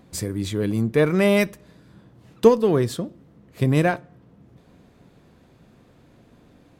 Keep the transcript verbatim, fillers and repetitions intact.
servicio del internet, todo eso genera